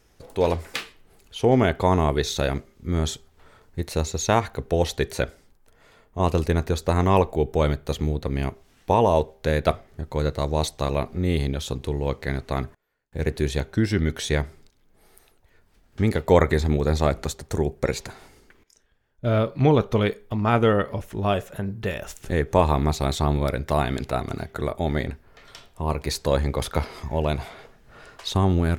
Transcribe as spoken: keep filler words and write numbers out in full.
tuolla somekanavissa ja myös itse asiassa sähköpostitse. Ajateltiin, että jos tähän alkuun poimittaisiin muutamia palautteita ja koitetaan vastailla niihin, jos on tullut oikein jotain erityisiä kysymyksiä. Minkä korkin sä muuten sait tuosta Trooperista? Uh, mulle tuli A Matter of Life and Death. Ei paha, mä sain Somewhere in Timein. Tämä menee kyllä omiin arkistoihin, koska olen Somewhere